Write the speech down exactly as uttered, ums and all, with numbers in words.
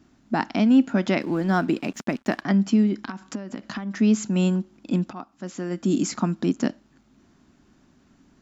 but any project would not be expected until after the country's main import facility is completed.